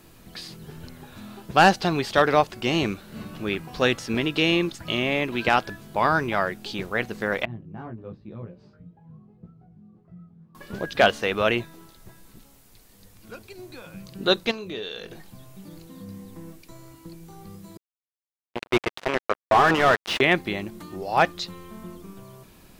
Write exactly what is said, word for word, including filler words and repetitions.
Last time we started off the game, we played some mini games and we got the barnyard key right at the very end. Now we're gonna go see Otis. What you gotta say, buddy? Looking good. Looking good. Be contender for barnyard champion? What?